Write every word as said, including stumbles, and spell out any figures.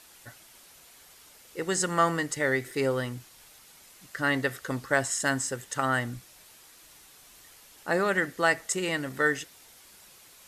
It was a momentary feeling, a kind of compressed sense of time. I ordered black tea and a version